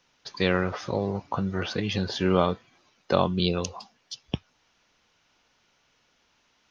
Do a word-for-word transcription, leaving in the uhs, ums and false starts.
There are full conversations throughout the meal.